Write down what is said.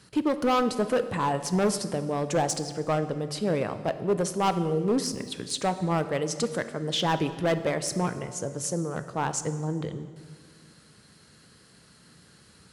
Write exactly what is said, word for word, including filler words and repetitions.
People thronged the footpaths, most of them well-dressed as regarded the material, but with a slovenly looseness which struck Margaret as different from the shabby, threadbare smartness of a similar class in London.